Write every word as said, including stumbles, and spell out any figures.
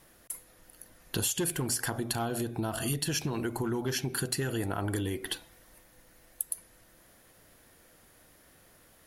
Das Stiftungskapital wird nach ethischen und ökologischen Kriterien angelegt.